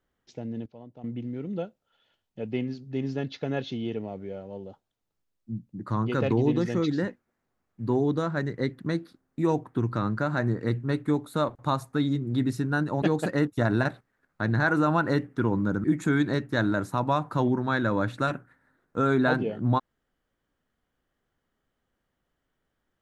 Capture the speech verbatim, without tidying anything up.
beslendiğini falan tam bilmiyorum da. Ya deniz denizden çıkan her şeyi yerim abi ya valla. Kanka Yeter ki doğuda denizden çıksın. şöyle, doğuda hani ekmek yoktur kanka. Hani ekmek yoksa pasta yiyin gibisinden, o yoksa et yerler. Hani her zaman ettir onların. Üç öğün et yerler. Sabah kavurmayla başlar. Hadi Öğlen ya.